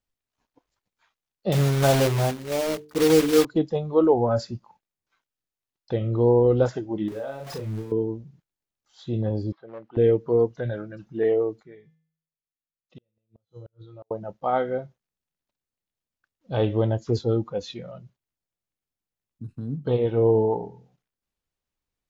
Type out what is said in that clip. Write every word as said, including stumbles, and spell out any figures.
En Alemania creo yo que tengo lo básico. Tengo la seguridad, tengo, si necesito un empleo, puedo obtener un empleo que más o menos una buena paga, hay buen acceso a educación, Ujú. pero